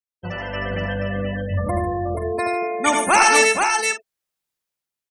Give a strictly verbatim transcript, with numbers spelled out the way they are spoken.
Não fale, fale.